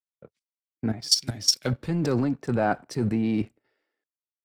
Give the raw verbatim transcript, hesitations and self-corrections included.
Nice, nice. I've pinned a link to that to the